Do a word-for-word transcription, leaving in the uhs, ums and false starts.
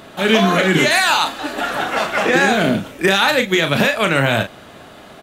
I didn't oh, write it. Yeah. yeah. Yeah. Yeah, I think we have a hit on our hands.